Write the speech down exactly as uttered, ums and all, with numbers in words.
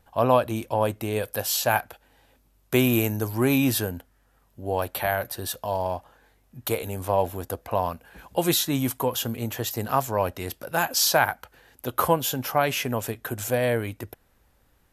I like the idea of the sap being the reason why characters are getting involved with the plant. Obviously, you've got some interesting other ideas, but that sap, the concentration of it could vary.